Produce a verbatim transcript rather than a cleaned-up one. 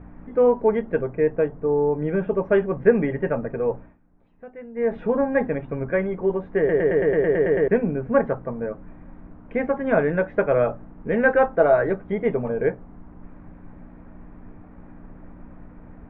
と小切手と携帯と身分証と財布を全部入れてたんだけど、喫茶店で商談相手の人迎えに行こうとして、全部盗まれちゃったんだよ。警察には連絡したから、連絡あったらよく聞いていてもらえる？